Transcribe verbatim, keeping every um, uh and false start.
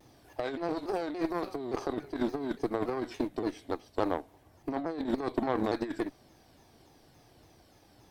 А иногда анекдоты характеризуют иногда очень точно обстановку. Но мои анекдоты можно одеть